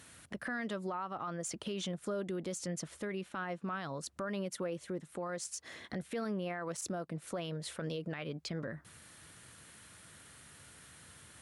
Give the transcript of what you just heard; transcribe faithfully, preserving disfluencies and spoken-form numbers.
The current of lava on this occasion flowed to a distance of thirty-five miles, burning its way through the forests and filling the air with smoke and flames from the ignited timber.